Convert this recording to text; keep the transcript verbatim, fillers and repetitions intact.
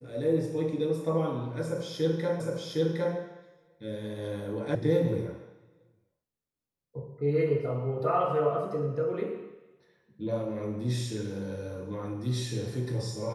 الاقي السبايكي ده، بس طبعا للاسف الشركه للاسف الشركه آه وقتانه يعني. اوكي، طب وتعرف هي وقفت الانتاج ليه؟ لا ما عنديش آه ما عنديش فكره الصراحه.